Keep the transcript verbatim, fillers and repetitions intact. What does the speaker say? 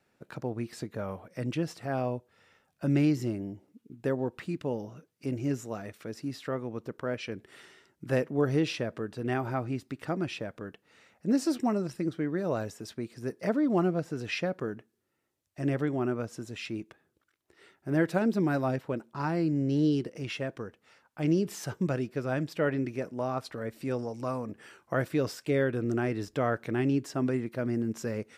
a couple of weeks ago, and just how amazing there were people in his life as he struggled with depression that were his shepherds, and now how he's become a shepherd. And this is one of the things we realized this week, is that every one of us is a shepherd and every one of us is a sheep. And there are times in my life when I need a shepherd. I need somebody because I'm starting to get lost, or I feel alone, or I feel scared and the night is dark, and I need somebody to come in and say,